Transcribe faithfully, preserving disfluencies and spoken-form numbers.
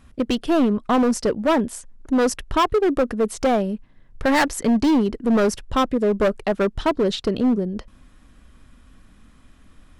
It became, almost at once, the most popular book of its day, perhaps indeed the most popular book ever published in England.